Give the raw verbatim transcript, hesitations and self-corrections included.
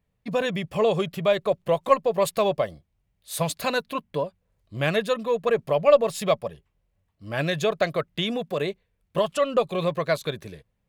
କରିବାରେ ବିଫଳ ହୋଇଥିବା ଏକ ପ୍ରକଳ୍ପ ପ୍ରସ୍ତାବ ପାଇଁ ସଂସ୍ଥା ନେତୃତ୍ୱ ମ୍ୟାନେଜରଙ୍କ ଉପରେ ପ୍ରବଳ ବର୍ଷିବା ପରେ ମ୍ୟାନେଜର ତାଙ୍କ ଟିମ୍ ଉପରେ ପ୍ରଚଣ୍ଡ କ୍ରୋଧ ପ୍ରକାଶ କରିଥିଲେ।